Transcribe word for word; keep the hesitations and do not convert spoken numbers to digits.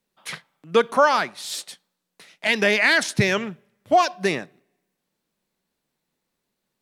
the Christ. And they asked him, what then?